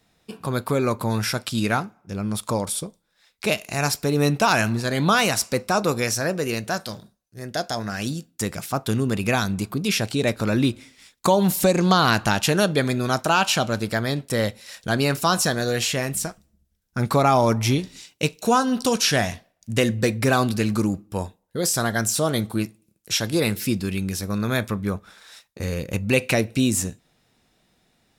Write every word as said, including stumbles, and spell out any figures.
come quello con Shakira dell'anno scorso, che era sperimentale, non mi sarei mai aspettato che sarebbe diventato, diventata una hit che ha fatto i numeri grandi. Quindi Shakira, eccola lì, confermata. Cioè noi abbiamo in una traccia praticamente la mia infanzia, la mia adolescenza, ancora oggi. E quanto c'è del background del gruppo. Questa è una canzone in cui Shakira è in featuring, secondo me è proprio eh, è Black Eyed Peas.